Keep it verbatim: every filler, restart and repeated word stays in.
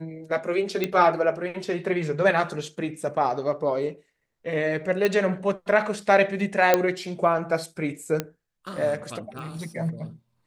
la provincia di Padova, la provincia di Treviso, dove è nato lo spritz a Padova poi, eh, per legge non potrà costare più di tre euro e cinquanta spritz. Ah, eh, questo fantastico.